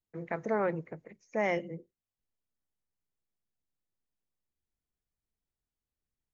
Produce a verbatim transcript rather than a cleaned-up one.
Mecatrônica, para que serve?